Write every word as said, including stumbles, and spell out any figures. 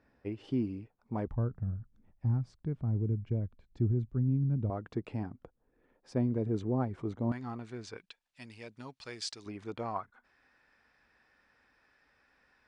He, my partner, asked if I would object to his bringing the dog to camp, saying that his wife was going on a visit and he had no place to leave the dog.